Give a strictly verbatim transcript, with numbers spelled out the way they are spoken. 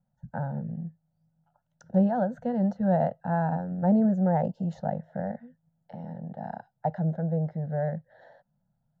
Um, but yeah, let's get into it. Um, my name is Mariah Key Schleifer, and uh, I come from Vancouver.